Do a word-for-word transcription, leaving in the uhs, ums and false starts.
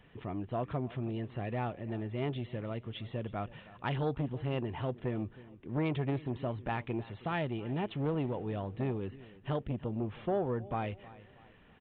from. It's all coming from the inside out. And then as Angie said, I like what she said about, I hold people's hand and help them reintroduce themselves back into society. And that's really what we all do, is help people move forward by